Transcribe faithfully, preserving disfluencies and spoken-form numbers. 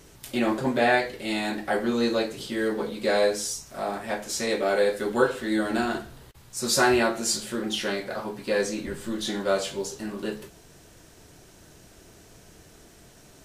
you know, come back, and I really like to hear what you guys uh, have to say about it, if it worked for you or not. So signing out, this is Fruit and Strength. I hope you guys eat your fruits and your vegetables and live